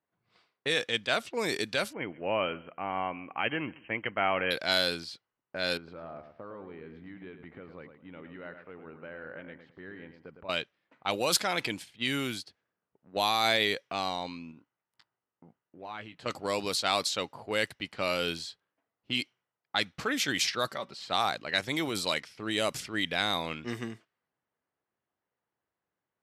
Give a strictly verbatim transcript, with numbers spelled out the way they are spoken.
It it definitely it definitely was. Um, I didn't think about it as as uh, thoroughly as you did because, like, you know, you actually were there and experienced it. But I was kind of confused why um why he took Robles out so quick because he I'm pretty sure he struck out the side. Like I think it was like three up, three down. Mm-hmm.